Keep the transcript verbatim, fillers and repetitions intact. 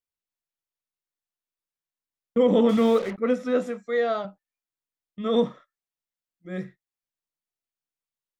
No, no, con esto ya se fue a... No, me...